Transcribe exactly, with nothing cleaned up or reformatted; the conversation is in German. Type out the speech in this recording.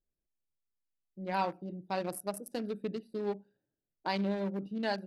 Ja, auf jeden Fall. Was was ist denn so für dich so eine Routine? Also